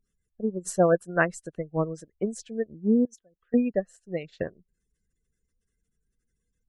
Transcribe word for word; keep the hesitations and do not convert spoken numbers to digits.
Even so, it's nice to think one was an instrument used by predestination.